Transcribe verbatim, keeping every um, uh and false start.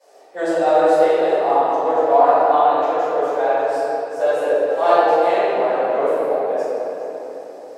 Here's another statement. Um, George Vaughan, prominent church growth strategist, says that Bibles and the Bible grow from focus.